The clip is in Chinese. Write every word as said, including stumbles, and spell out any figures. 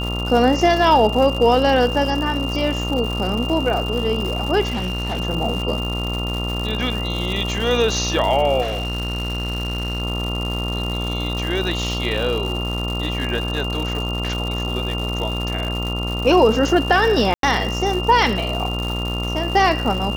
可能现在我回国来了，再跟他们接触，可能过不了多久也会产产生矛盾。也就你觉得小，你觉得小，也许人家都是很成熟的那种状态。因为我是说当年，现在没有，现在可能